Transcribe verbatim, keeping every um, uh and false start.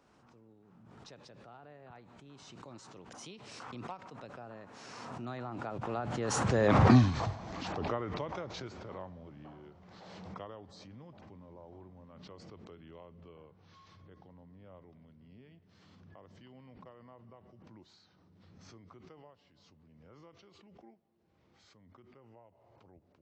Cercetare, I T și construcții. Impactul pe care noi l-am calculat este... pe care toate aceste ramuri care au ținut până la urmă în această perioadă economia României, ar fi unul care n-ar da cu plus. Sunt câteva, și subliniez acest lucru, sunt câteva propuneri